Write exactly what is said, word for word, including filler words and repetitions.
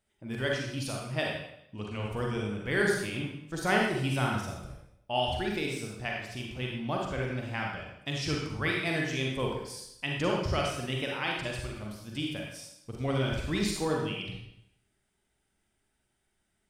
in the direction he saw them headed. Look no further than the Bears team for signs that he's onto something. All three faces of the Packers team played much better than they have been, and showed great energy and focus, and don't trust the naked eye test when it comes to the defense. With more than a three-score lead,